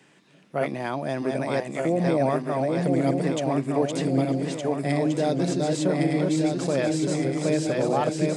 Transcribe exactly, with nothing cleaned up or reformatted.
right now, and we're going to add four more coming up in twenty fourteen. And uh, this is a certain university class. This is a class of a lot of people.